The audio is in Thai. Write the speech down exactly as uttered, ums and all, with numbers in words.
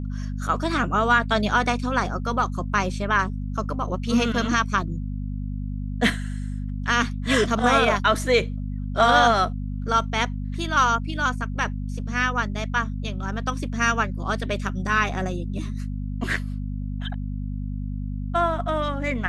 เขาก็ถามอ้อว่าตอนนี้อ้อได้เท่าไหร่อ้อก็บอกเขาไปใช่ป่ะเขาก็บอกว่าพี่ให้เพิ่มห้าพันอ่ะอยู่ทำไมอ่ะเอาสิเออรอแป๊บพี่รอพี่รอสักแบบสิบห้าวันได้ป่ะอย่างน้อยมันต้องสิบห้าวันกว่าอ้อจะไปทำได้อะไรอย่างเงี้ยเออเออเห็นไหม